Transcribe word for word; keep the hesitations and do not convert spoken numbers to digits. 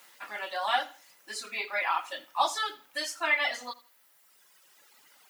grenadilla, this would be a great option. Also, this clarinet is a little